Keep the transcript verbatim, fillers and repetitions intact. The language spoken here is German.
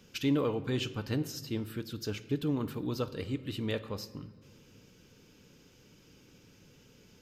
Das bestehende europäische Patentsystem führt zu Zersplitterung und verursacht erhebliche Mehrkosten.